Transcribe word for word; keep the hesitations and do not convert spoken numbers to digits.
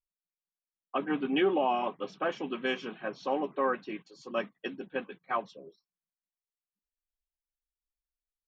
Under the new law, the Special Division had sole authority to select independent counsels.